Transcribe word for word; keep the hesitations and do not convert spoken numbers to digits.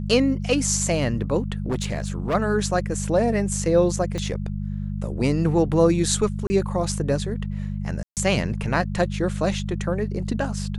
In a sand boat, which has runners like a sled and sails like a ship. The wind will blow you swiftly across the desert, and the sand cannot touch your flesh to turn it into dust.